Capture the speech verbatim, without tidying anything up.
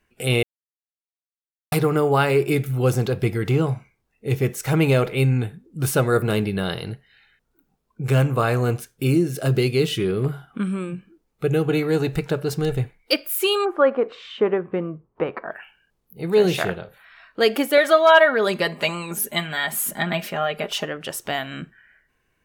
And I don't know why it wasn't a bigger deal. If it's coming out in the summer of ninety-nine, gun violence is a big issue, mm-hmm. but nobody really picked up this movie. It seems like it should have been bigger. It really sure. should have. Like, because there's a lot of really good things in this, and I feel like it should have just been